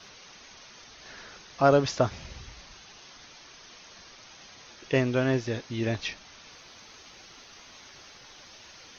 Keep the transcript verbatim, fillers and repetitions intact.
Arabistan. Endonezya. İğrenç.